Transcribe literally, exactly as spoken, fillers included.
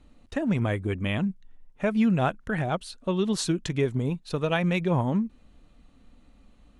Tell me, my good man, have you not, perhaps, a little suit to give me, so that I may go home?"